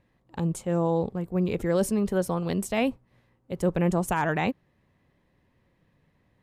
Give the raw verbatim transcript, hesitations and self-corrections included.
until, like, when you, if you're listening to this on Wednesday, it's open until Saturday.